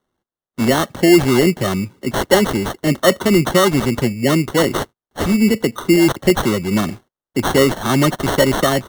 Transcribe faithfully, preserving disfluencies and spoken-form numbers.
That pulls your income, expenses, and upcoming charges into one place, so you can get the clearest picture of your money. It shows how much to set aside